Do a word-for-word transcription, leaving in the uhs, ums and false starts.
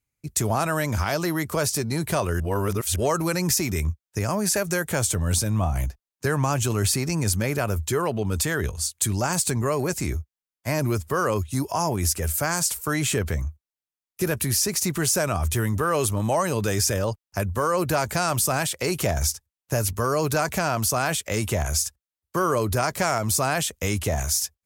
To honoring highly requested new colors or with award-winning seating, they always have their customers in mind. Their modular seating is made out of durable materials to last and grow with you. And with Burrow, you always get fast, free shipping. Get up to sixty percent off during Burrow's Memorial Day sale at burrow.com slash ACAST. That's burrow.com slash ACAST. burrow.com slash ACAST.